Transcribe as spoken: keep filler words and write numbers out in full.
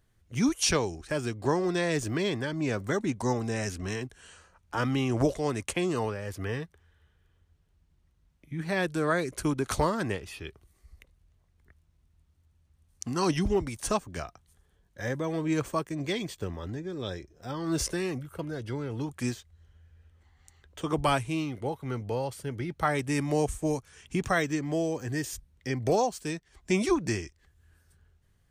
You chose, as a grown-ass man, I mean a very grown-ass man, I mean walk on the cane old-ass man, you had the right to decline that shit. No, you want to be tough guy. Everybody want to be a fucking gangster, my nigga. Like, I don't understand. You come to that Joyner Lucas, talk about he ain't welcome in Boston, but he probably did more for, he probably did more in his, in Boston than you did.